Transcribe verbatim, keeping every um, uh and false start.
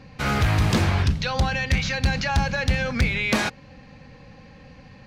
Don't want a nation under the new media.